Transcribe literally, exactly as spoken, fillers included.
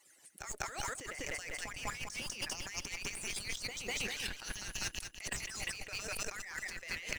Our Earth today is like twenty nineteen, all nineteen days in each thing. And I know we both are active in it.